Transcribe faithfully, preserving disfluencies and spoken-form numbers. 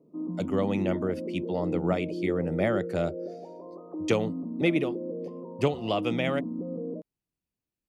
a growing number of people on the right here in America don't, maybe don't, don't love America.